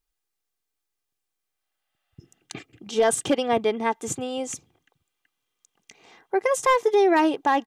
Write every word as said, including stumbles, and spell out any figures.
Just kidding, I didn't have to sneeze. We're gonna start the day right by